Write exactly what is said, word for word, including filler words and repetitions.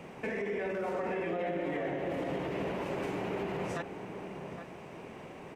के अंदर आपने डिवाइड किया है।